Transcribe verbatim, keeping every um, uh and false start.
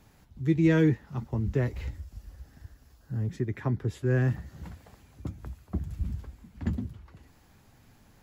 video up on deck. Uh, you can see the compass there.